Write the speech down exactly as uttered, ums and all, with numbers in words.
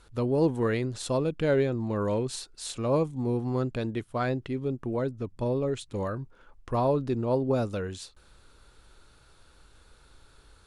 The wolverine, solitary and morose, slow of movement and defiant even toward the polar storm, prowled in all weathers.